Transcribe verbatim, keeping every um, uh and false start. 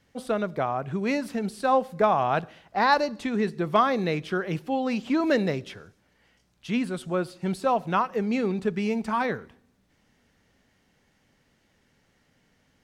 Son of God, who is himself God, added to his divine nature a fully human nature. Jesus was himself not immune to being tired.